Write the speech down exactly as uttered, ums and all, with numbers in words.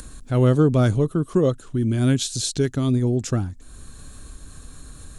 However, by hook or crook, we managed to stick on the old track.